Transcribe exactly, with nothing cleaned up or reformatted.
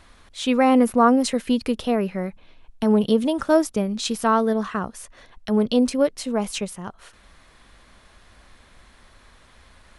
She ran as long as her feet could carry her, and when evening closed in, she saw a little house, and went into it to rest herself.